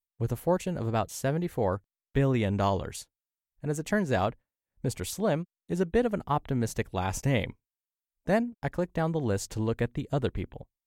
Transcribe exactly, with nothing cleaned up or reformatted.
with a fortune of about seventy-four billion dollars. And as it turns out, Mister Slim is a bit of an optimistic last name. Then I clicked down the list to look at the other people,